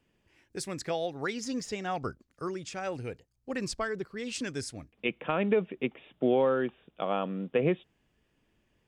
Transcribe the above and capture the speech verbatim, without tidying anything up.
This one's called Raising Saint Albert, Early Childhood. What inspired the creation of this one? It kind of explores um, the history